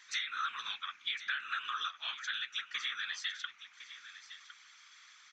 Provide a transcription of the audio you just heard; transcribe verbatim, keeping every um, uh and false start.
ചെയ്യുന്നത് നമ്മൾ നോക്കണം. ഈ ഡൺ എന്നുള്ള ഓപ്ഷനിൽ ക്ലിക്ക് ചെയ്തതിന് ശേഷം ക്ലിക്ക് ചെയ്തതിന് ശേഷം